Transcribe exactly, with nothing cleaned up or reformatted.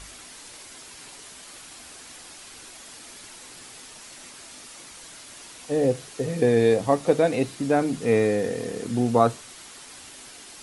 Evet, eee, hakikaten eskiden eee, bu bahs